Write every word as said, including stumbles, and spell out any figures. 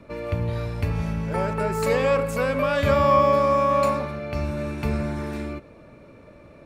Это сердце мое